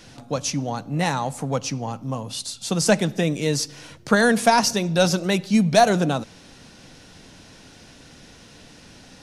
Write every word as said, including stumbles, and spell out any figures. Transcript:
what you want now for what you want most. So the second thing is prayer and fasting doesn't make you better than others.